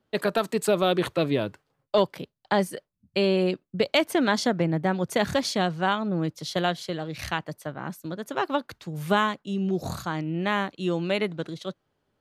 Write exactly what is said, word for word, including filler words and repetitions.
כתבתי צוואה בכתב יד. אוקיי, אז אה, בעצם מה שהבן אדם רוצה, אחרי שעברנו את השלב של עריכת הצוואה, זאת אומרת, הצוואה כבר כתובה, היא מוכנה, היא עומדת בדרישות